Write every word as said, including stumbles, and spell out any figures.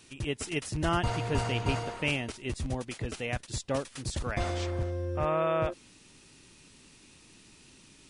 It's it's not because they hate the fans. It's more because they have to start from scratch. Uh,